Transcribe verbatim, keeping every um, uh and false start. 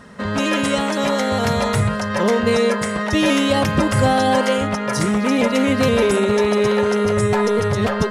पिया ओमे पिया पुकारे झिरी रे रे।